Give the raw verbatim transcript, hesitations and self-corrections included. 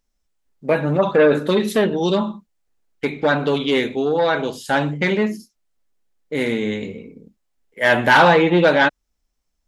Bueno, no creo, estoy seguro que cuando llegó a Los Ángeles, eh, andaba ahí divagando